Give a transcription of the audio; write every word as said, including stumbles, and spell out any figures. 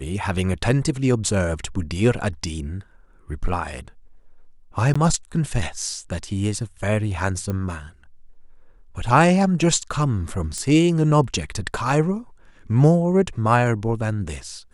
having attentively observed Buddir ad-Deen, replied, "I must confess that he is a very handsome man, but I am just come from seeing an object at Cairo more admirable than this,